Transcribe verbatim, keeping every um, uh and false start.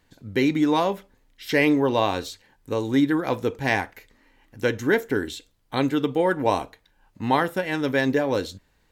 Baby Love, Shangri-Las, The Leader of the Pack, The Drifters, Under the Boardwalk, Martha and the Vandellas,